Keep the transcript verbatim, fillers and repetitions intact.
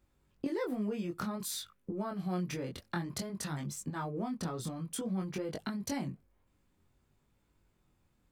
eleven wey you count one hundred ten times na one thousand two hundred ten.